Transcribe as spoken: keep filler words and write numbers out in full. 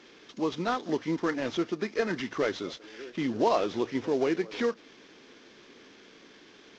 was not looking for an answer to the energy crisis. He was looking for a way to cure